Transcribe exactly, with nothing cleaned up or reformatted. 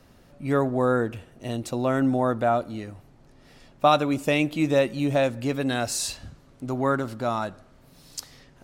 your word and to learn more about you. Father, we thank you that you have given us the word of God.